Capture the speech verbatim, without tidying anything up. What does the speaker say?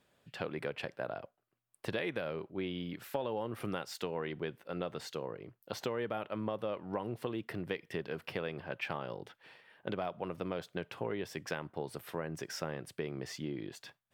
totally go check that out. Today, though, we follow on from that story with another story, a story about a mother wrongfully convicted of killing her child, and about one of the most notorious examples of forensic science being misused.